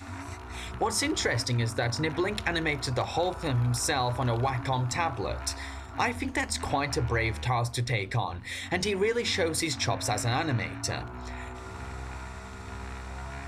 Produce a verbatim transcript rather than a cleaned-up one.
What's interesting is that Nibelink animated the whole film himself on a Wacom tablet. I think that's quite a brave task to take on, and he really shows his chops as an animator.